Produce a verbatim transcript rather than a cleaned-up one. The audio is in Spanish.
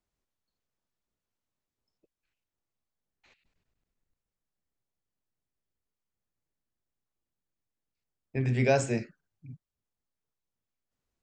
Identificaste.